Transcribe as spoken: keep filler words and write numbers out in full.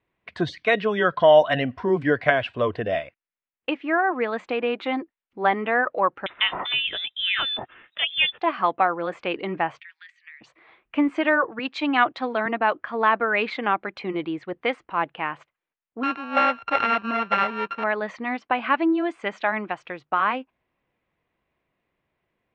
to schedule your call and improve your cash flow today. If you're a real estate agent, lender, or professional to help our real estate investor listeners, consider reaching out to learn about collaboration opportunities with this podcast. We'd love to add more value to our listeners by having you assist our investors buy,